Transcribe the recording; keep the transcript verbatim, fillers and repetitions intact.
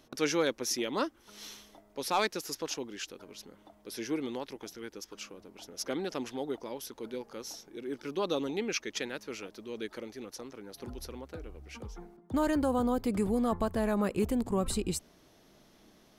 Atvažiuoja pasiema, po savaitės tas pats šuo grįžta, ta prasme. Pasižiūrime nuotraukas, tikrai tas pats šuo, ta prasme. Skambini tam žmogui, klausi, kodėl kas. Ir, ir priduoda anonimiškai, čia netveža, atiduoda į karantino centrą, nes turbūt sarmata yra paprasčiausiai. Norint dovanoti gyvūną, patariama itin kruopščiai iš...